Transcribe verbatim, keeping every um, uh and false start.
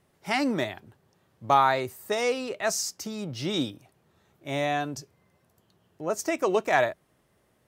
Hangman by Thay S T G. And let's take a look at it.